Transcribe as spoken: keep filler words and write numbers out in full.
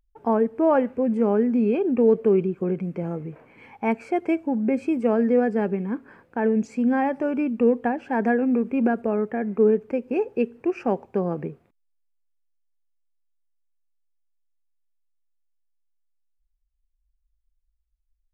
অল্প অল্প জল দিয়ে ডো তৈরি করে নিতে হবে। একসাথে খুব বেশি জল দেওয়া যাবে না, কারণ সিঙ্গারা তৈরির ডোটা সাধারণ রুটি বা পরোটার ডোয়ের থেকে একটু শক্ত হবে।